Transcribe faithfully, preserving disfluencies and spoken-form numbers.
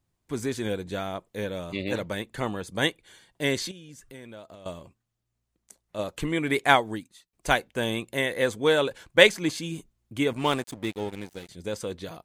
position at a job at a mm-hmm. at a bank, Commerce Bank, and she's in a, a, a community outreach type thing, and as well, basically she give money to big organizations. That's her job.